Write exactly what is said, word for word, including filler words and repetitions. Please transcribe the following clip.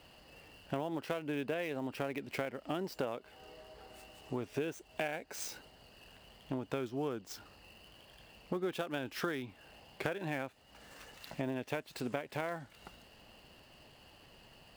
And what I'm going to try to do today is I'm going to try to get the tractor unstuck with this axe and with those woods. We'll go chop down a tree, cut it in half, and then attach it to the back tire